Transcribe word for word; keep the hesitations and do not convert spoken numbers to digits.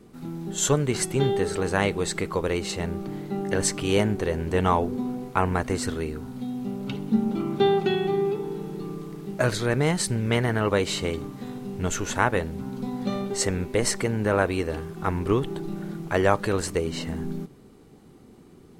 Són distintes les aigües que cobreixen els qui entren de nou al mateix riu. Els remers menen el vaixell, no s'ho saben, s'empesquen de la vida, en brut, allò que els deixa.